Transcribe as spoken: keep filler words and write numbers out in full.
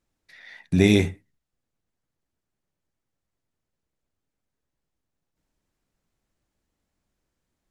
ليه؟